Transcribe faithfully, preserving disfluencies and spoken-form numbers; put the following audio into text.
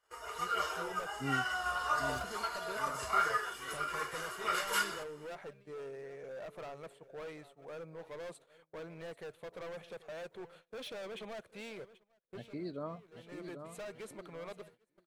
مم. كمثيل يعني لو الواحد آه، قفل على نفسه كويس وقال ان هو خلاص، وقال ان هي كانت فتره وحشه في حياته، اشرب يا باشا ميه كتير، اشرب اكيد اه لان اكيد اه بتساعد جسمك انه ينظف